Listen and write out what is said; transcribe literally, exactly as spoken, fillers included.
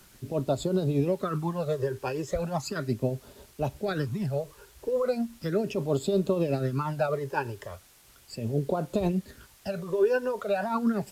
importaciones de hidrocarburos desde el país euroasiático, las cuales, dijo, cubren el ocho por ciento de la demanda británica. Según Kwarteng, el gobierno creará una